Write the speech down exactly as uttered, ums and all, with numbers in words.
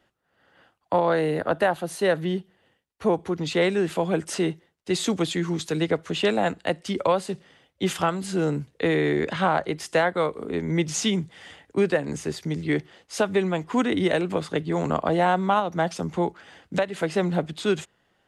Og, øh, og derfor ser vi på potentialet i forhold til det supersygehus, der ligger på Sjælland, at de også i fremtiden øh, har et stærkere øh, medicinuddannelsesmiljø. Så vil man kunne det i alle vores regioner, og jeg er meget opmærksom på, hvad det for eksempel har betydet